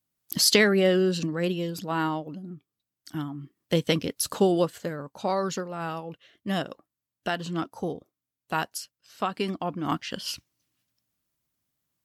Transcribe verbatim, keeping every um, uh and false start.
stereos and radios loud, and um, they think it's cool if their cars are loud. No, that is not cool. That's fucking obnoxious.